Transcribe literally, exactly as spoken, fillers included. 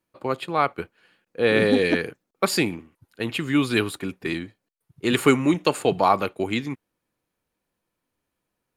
Pô, a tilápia. É, assim, a gente viu os erros que ele teve. Ele foi muito afobado a corrida